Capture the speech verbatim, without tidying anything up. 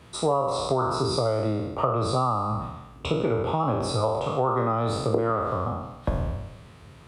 Slav Sports Society Partizan took it upon itself to organize the marathon.